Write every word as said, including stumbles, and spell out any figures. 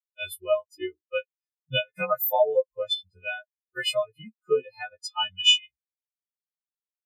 as well too. But the, kind of my follow-up question to that, Prashant, if you could have a time machine